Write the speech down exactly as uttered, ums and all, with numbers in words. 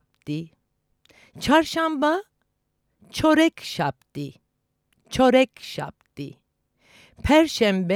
دی. çarşamba çörek şap di. Çörek şap di. Perşembe